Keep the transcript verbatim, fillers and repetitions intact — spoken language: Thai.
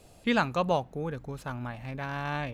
ที่หลังก็บอกกูเดี๋ยวกูสั่งใหม่ให้ได้